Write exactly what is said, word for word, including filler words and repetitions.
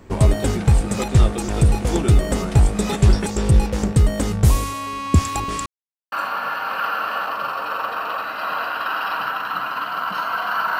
Ale też wygląda na to, że to jest od góry normalnie.